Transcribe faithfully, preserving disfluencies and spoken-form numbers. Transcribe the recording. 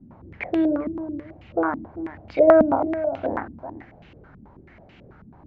two, one, zero,